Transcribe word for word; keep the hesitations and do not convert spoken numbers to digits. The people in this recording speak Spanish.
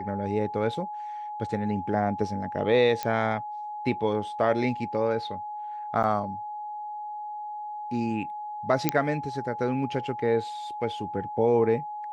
tecnología y todo eso, pues tienen implantes en la cabeza, tipo Starlink y todo eso. Um, y básicamente se trata de un muchacho que es pues súper pobre,